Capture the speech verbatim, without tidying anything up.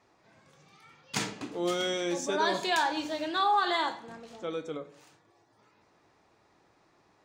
ओए सर तैयारी से ना वाले हाथ ना चलो चलो